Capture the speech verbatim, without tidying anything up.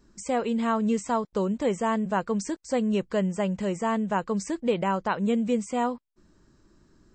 Sell in-house như sau, tốn thời gian và công sức, doanh nghiệp cần dành thời gian và công sức để đào tạo nhân viên sale.